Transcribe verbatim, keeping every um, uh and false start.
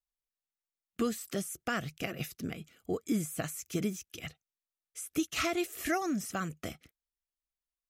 Buster sparkar efter mig och Isa skriker. Stick härifrån, Svante!